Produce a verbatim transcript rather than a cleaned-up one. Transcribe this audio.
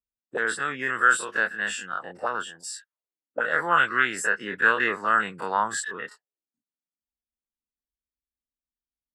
There is no universal definition of intelligence, but everyone agrees that the ability of learning belongs to it.